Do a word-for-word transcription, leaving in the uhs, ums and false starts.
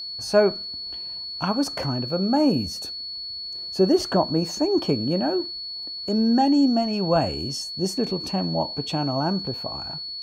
So I was kind of amazed. So this got me thinking, you know, in many, many ways, this little ten watt per channel amplifier